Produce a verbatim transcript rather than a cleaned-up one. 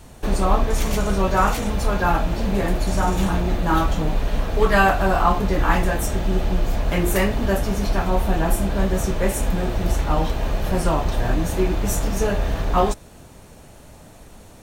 Wir sorgen, dass unsere Soldatinnen und Soldaten, die wir im Zusammenhang mit NATO oder äh, auch in den Einsatzgebieten entsenden, dass die sich darauf verlassen können, dass sie bestmöglichst auch versorgt werden. Deswegen ist diese Aus